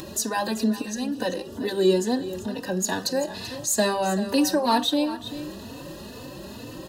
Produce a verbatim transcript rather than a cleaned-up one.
It's rather confusing, but it really isn't when it comes down to it. So um, thanks for watching.